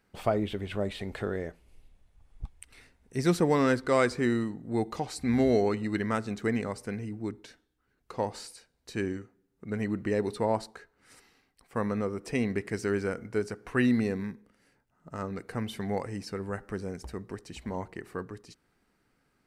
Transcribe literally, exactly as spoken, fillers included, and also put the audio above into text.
phase of his racing career. He's also one of those guys who will cost more, you would imagine, to Ineos than he would cost to than he would be able to ask from another team, because there is a there's a premium um, that comes from what he sort of represents to a British market for a British.